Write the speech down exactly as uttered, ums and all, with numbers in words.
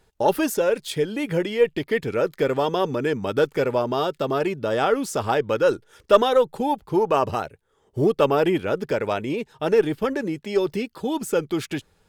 Officer, છેલ્લી ઘડીએ ticket રદ કરવામાં મને મદદ કરવામાં તમારી દયાળુ સહાય બદલ તમારો ખૂબ ખૂબ આભાર. હું તમારી રદ કરવાની અને રિફંડ નીતિઓથી ખૂબ સંતુષ્ટ છું.